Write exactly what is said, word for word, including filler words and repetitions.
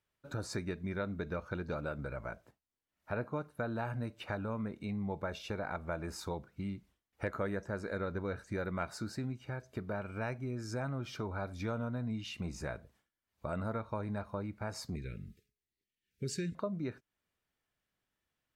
تا سید میران به داخل دالان برود. حرکات و لحن کلام این مبشر اول صبحی حکایت از اراده و اختیار مخصوصی میکرد که بر رگ زن و شوهر جانانه نیش میزد و آنها را خواهی نخواهی پس میراند. حسین خان بی